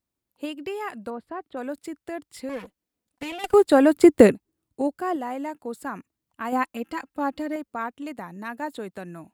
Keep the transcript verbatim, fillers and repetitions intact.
ᱦᱮᱜᱰᱮᱭᱟᱜ ᱫᱚᱥᱟᱨ ᱪᱚᱞᱚᱛᱪᱤᱛᱟᱹᱨ ᱪᱷᱟᱹᱲ ᱛᱮᱞᱮᱜᱩ ᱪᱚᱞᱚᱛᱪᱤᱛᱟᱹᱨ ᱳᱠᱟ ᱞᱟᱭᱞᱟ ᱠᱳᱥᱟᱢ ᱟᱭᱟᱜ ᱮᱴᱟᱜ ᱯᱟᱦᱴᱟ ᱨᱮᱭ ᱯᱟᱴᱷ ᱞᱮᱫᱟ ᱱᱟᱜᱟ ᱪᱳᱭᱛᱚᱱᱱᱚ ᱾